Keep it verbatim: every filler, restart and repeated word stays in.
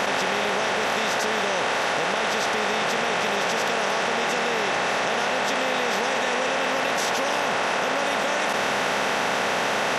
Jamili White with these two though. It might just be the Jamaican who's just got a half a metre lead. And Adam Jamili is right there with him and running strong and running very